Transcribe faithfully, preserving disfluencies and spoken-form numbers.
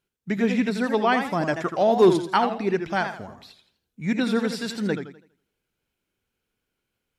Because you deserve a lifeline after all those outdated platforms. You deserve a system that